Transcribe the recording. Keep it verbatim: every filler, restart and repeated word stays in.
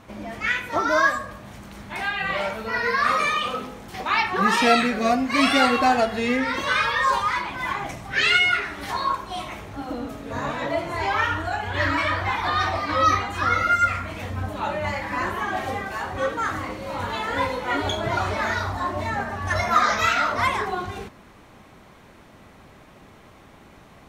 Đi xem đi con, đi theo người ta làm gì?